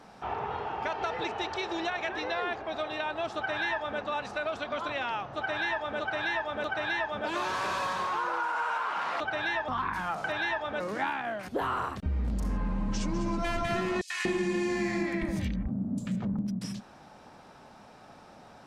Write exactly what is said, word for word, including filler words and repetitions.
Καταπληκτική δουλειά για την ΑΕΚ με τον Ιρανό στο τελείωμα με το αριστερό στο είκοσι τρία. Το τελείωμα με το τελείωμα με το τελείωμα με το το τελείωμα τελείωμα με το